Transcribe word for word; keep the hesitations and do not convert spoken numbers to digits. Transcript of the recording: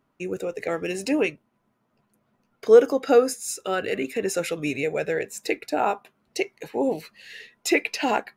with what the government is doing. Political posts on any kind of social media, whether it's TikTok, Tik, whoa, TikTok,